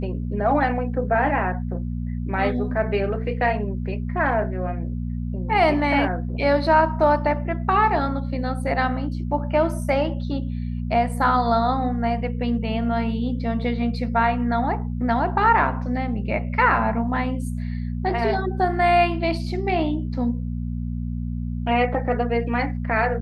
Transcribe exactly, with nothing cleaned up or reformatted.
assim, não é muito barato, mas o Hum. cabelo fica impecável, amiga. É, né? Impecável. Eu já estou até preparando financeiramente, porque eu sei que é salão, né? Dependendo aí de onde a gente vai, não é, não é barato, né, amiga? É caro, mas não É, adianta, né? É investimento. é, tá cada vez mais caro.